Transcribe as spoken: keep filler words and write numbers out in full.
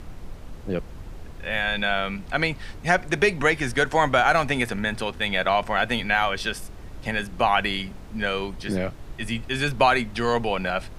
Yep. And um, I mean, have, the big break is good for him, but I don't think it's a mental thing at all for him. I think now it's just, can his body, you know, just yeah. is he is his body durable enough